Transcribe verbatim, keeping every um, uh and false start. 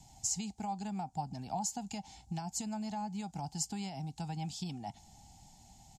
svih programa podneli ostavke, nacionalni radio protestuje emitovanjem himne.